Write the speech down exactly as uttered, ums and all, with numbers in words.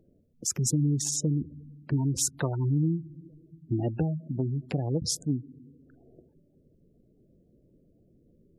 Skrze něj se k nám sklání nebe, Boží království.